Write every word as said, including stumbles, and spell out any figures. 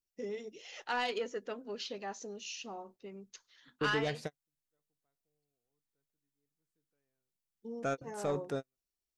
Ai, ia ser tão bom chegar assim no shopping. Poder Ai, gastar sem se preocupar com o tanto de dinheiro que você tá, tá então. soltando.